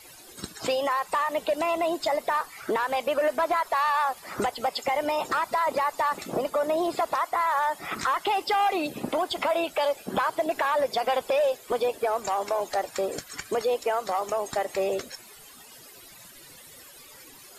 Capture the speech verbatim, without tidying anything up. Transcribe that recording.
सीना तान के मैं नहीं चलता, ना मैं बिगुल बजाता, बच बच कर मैं आता जाता, इनको नहीं सताता। आंखें चौड़ी पूंछ खड़ी कर दांत निकाल झगड़ते, मुझे क्यों भौं भौं करते, मुझे क्यों भौं भौं करते।